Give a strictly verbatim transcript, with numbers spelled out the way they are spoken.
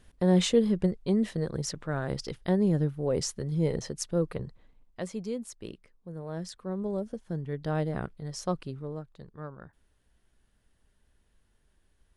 and I should have been infinitely surprised if any other voice than his had spoken, as he did speak when the last grumble of the thunder died out in a sulky, reluctant murmur.